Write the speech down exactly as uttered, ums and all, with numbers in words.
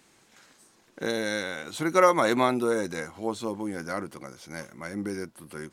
えー、それからまあ エムアンドエー で放送分野であるとかですね、まあ、エンベデッドという